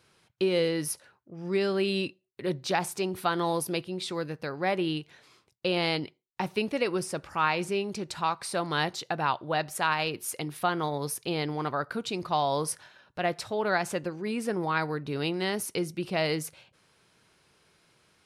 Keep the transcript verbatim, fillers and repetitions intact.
is really adjusting funnels, making sure that they're ready. And I think that it was surprising to talk so much about websites and funnels in one of our coaching calls. But I told her, I said, the reason why we're doing this is because